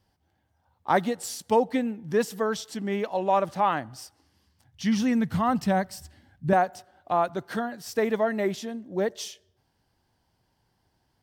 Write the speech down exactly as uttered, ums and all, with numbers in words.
I get spoken this verse to me a lot of times. It's usually in the context that uh, the current state of our nation, which